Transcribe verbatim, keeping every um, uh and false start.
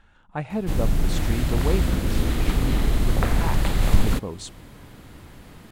I headed up the street away from the station with the pack on the close.